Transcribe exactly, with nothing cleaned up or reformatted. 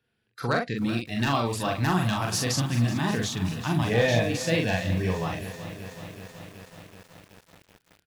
corrected me, and now I was like, now I know how to say something that matters to me. I might yeah. actually say that in real life.